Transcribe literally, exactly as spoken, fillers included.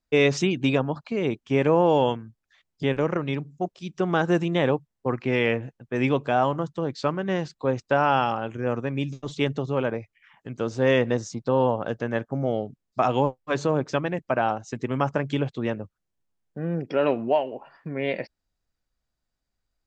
Eh, sí, digamos que quiero, quiero reunir un poquito más de dinero porque, te digo, cada uno de estos exámenes cuesta alrededor de mil doscientos dólares. Entonces necesito eh, tener como, pago esos exámenes para sentirme más tranquilo estudiando. Mm, claro, wow.